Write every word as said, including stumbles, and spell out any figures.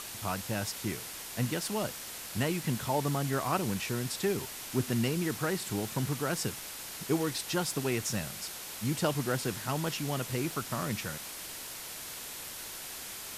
podcast too. And guess what? Now you can call them on your auto insurance too with the Name Your Price tool from Progressive. It works just the way it sounds. You tell Progressive how much you want to pay for car insurance.